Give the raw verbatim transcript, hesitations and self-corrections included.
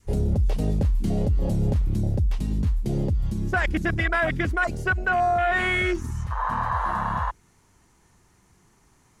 Circuit of the Americas, make some noise!